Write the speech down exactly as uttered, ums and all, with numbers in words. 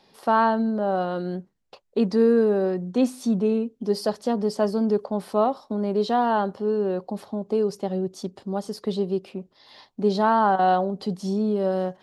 femme euh, et de euh, décider de sortir de sa zone de confort, on est déjà un peu euh, confronté aux stéréotypes. Moi, c'est ce que j'ai vécu. Déjà, euh, on te dit, euh,